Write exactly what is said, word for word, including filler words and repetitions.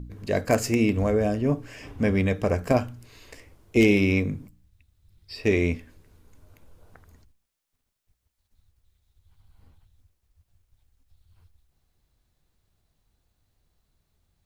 ya casi nueve años, me vine para acá. Y sí,